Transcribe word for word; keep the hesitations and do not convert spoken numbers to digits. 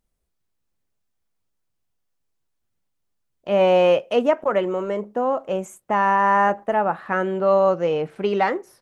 Eh, ella por el momento está trabajando de freelance